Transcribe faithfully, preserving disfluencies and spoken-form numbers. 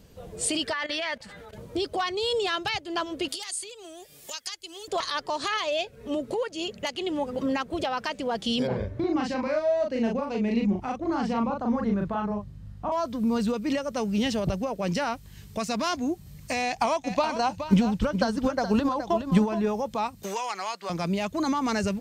serikali yetu. Ni kwa nini ambaye tunampigia simu wakati mtu ako hai mkuji, lakini mnakuja wakati wa kiimo? Hii mashamba yote inakuanga imelimwa. Hakuna shamba hata moja imepandwa. Hao watu mwezi wa pili hata ukinyesha watakuwa kwa njaa kwa sababu eh hawakupanda juu trakta zikuenda kulima huko juu waliogopa kuuawa na watu angamia. Hakuna mama anaweza